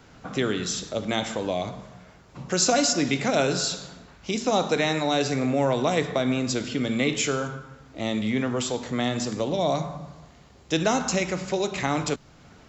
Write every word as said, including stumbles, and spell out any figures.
theories of natural law, precisely because he thought that analyzing the moral life by means of human nature and universal commands of the law did not take a full account of